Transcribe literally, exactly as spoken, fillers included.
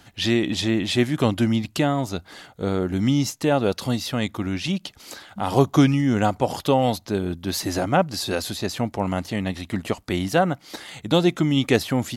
J'ai, j'ai, j'ai vu qu'en deux mille quinze, euh, le ministère de la Transition écologique a reconnu l'importance de, de ces A M A P, de ces associations pour le maintien d'une agriculture paysanne. Et dans des communications officielles,